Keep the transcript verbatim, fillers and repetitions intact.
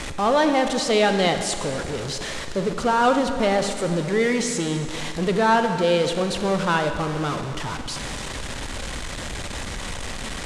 All I have to say on that score is that the cloud has passed from the dreary scene, and the God of day is once more high upon the mountain tops.